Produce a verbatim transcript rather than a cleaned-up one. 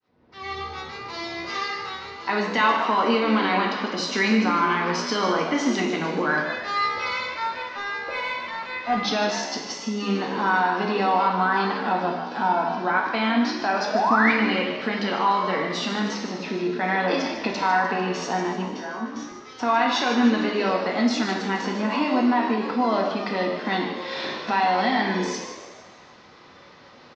I was doubtful. Even when I went to put the strings on, I was still like, this isn't gonna work. I had just seen a video online of a, a rock band that was performing, and they had printed all of their instruments with a three D printer. There was guitar, bass, and I think drums. So I showed him the video of the instruments, and I said, you know, hey, wouldn't that be cool if you could print violins?